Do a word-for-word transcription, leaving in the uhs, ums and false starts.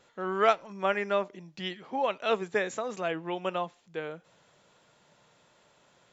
Rachmaninoff indeed. Who on earth is that? It sounds like Romanov, the